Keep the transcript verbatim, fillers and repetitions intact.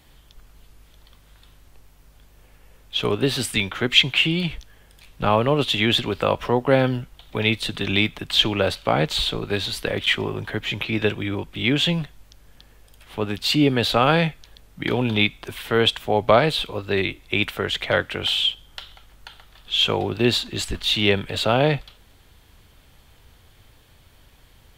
So this is the encryption key. Now in order to use it with our program, we need to delete the two last bytes. So this is the actual encryption key that we will be using. For the T M S I, we only need the first four bytes or the eight first characters. So this is the T M S I.